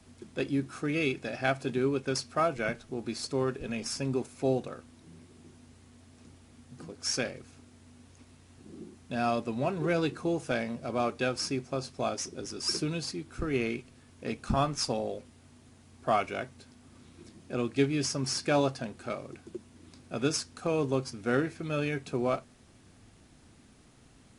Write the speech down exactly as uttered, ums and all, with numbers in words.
that you create that have to do with this project will be stored in a single folder. Click Save. Now, the one really cool thing about Dev C plus plus is as soon as you create a console project, it'll give you some skeleton code. Now, this code looks very familiar to what